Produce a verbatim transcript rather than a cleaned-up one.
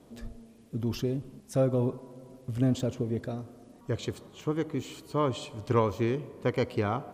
duszy, całego wnętrza człowieka. Jak się człowiek już w coś wdroży, tak jak ja,